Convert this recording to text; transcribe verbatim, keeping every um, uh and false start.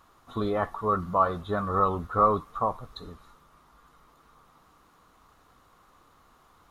Partly acquired by General Growth Properties.